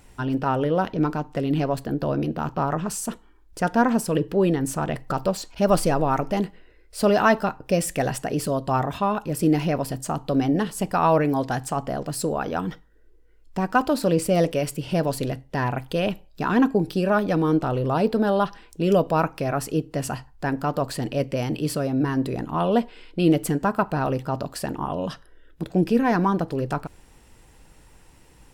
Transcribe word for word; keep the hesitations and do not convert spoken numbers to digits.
Mä olin tallilla ja mä kattelin hevosten toimintaa tarhassa. Siellä tarhassa oli puinen sadekatos hevosia varten. Se oli aika keskellä sitä isoa tarhaa ja sinne hevoset saattoi mennä sekä auringolta että sateelta suojaan. Tämä katos oli selkeästi hevosille tärkeä, ja aina kun Kira ja Manta oli laitumella, Lilo parkkeerasi itsensä tämän katoksen eteen isojen mäntyjen alle, niin että sen takapää oli katoksen alla. Mutta kun Kira ja Manta tuli takaisin